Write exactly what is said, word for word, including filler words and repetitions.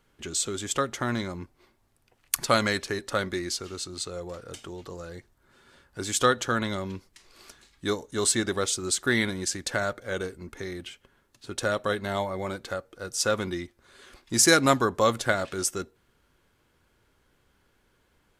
So as you start turning them, time A, time B, so this is uh, what, a dual delay. As you start turning them, you'll you'll see the rest of the screen, and you see tap, edit, and page. So tap right now, I want it tap at seventy. You see that number above tap is the